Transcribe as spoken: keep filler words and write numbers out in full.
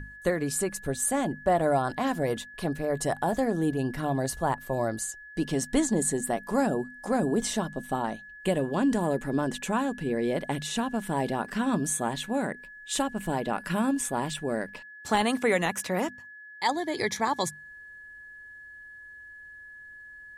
thirty-six percent better on average compared to other leading commerce platforms. Because businesses that grow, grow with Shopify. Get a one dollar per month trial period at shopify.com slash work. Shopify.com slash work. Planning for your next trip? Elevate your travel